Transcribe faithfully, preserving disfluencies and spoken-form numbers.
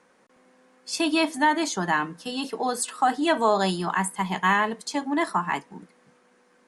شگفت‌زده شدم که یک عذرخواهی واقعی و از ته قلب چگونه خواهد بود.